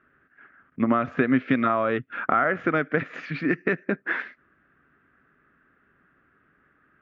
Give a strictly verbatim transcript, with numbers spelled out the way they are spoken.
numa semifinal aí. Arsenal e P S G.